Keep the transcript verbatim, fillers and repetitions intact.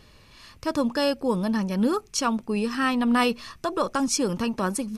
Theo thống kê của Ngân hàng Nhà nước, trong quý hai năm nay, tốc độ tăng trưởng thanh toán dịch